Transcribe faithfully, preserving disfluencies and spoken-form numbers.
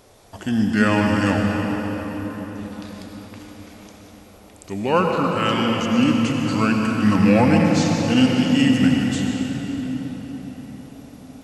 Walking downhill. The larger animals need to drink in the mornings and in the evenings.